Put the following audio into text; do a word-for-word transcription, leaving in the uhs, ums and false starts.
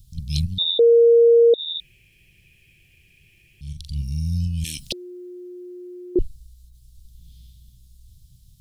the bottom.